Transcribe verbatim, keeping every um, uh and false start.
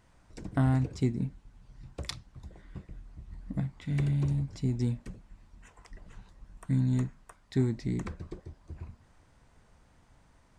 మంచిది మంచిది మంచిది